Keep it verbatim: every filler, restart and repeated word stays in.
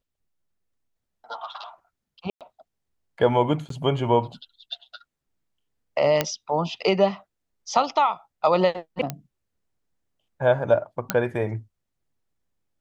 كان موجود في سبونج بوب. آه سبونج، ايه ده؟ سلطع ولا لبن؟ ها لا، فكري تاني.